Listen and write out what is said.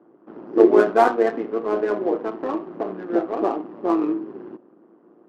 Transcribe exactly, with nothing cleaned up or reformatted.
So where's that where people got their water from? From the river? From, from